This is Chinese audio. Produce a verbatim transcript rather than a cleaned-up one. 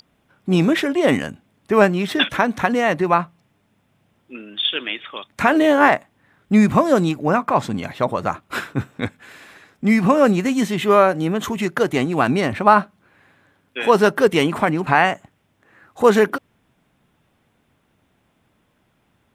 你们是恋人，对吧？你是谈谈恋爱，对吧？嗯，是没错。谈恋爱，女朋友你，我要告诉你啊，小伙子啊，呵呵，女朋友，你的意思是说你们出去各点一碗面是吧？或者各点一块牛排，或者是各。